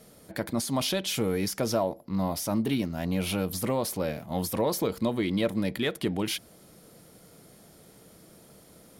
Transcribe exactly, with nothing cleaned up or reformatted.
как на сумасшедшую и сказал: «Но, Сандрин, они же взрослые. У взрослых новые нервные клетки больше...»